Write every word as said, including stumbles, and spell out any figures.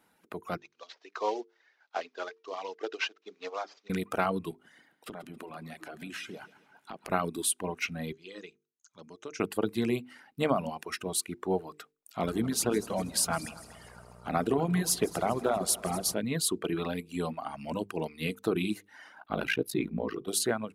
poklady gnostikov a intelektuálov predovšetkým nevlastnili pravdu, ktorá by bola nejaká vyššia, a pravdu spoločnej viery. Lebo to, čo tvrdili, nemalo apoštolský pôvod, ale vymysleli to oni sami. A na druhom mieste pravda a spása nie sú privilégiom a monopolom niektorých, ale všetci ich môžu dosiahnuť